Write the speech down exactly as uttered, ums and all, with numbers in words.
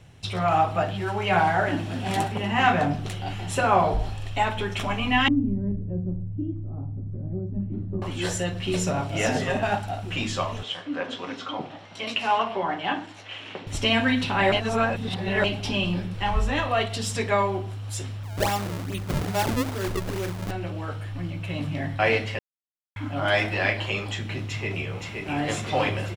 Straw, but here we are, and we're happy to have him. So, after twenty-nine years as a peace officer, I was interested that you said peace officer. Yes, peace officer, that's what it's called. In California, Stan retired in eighteen, and was that like just to go sit down and eat or did you attend to work when you came here? I attended. Okay. I, I came to continue, continue employment.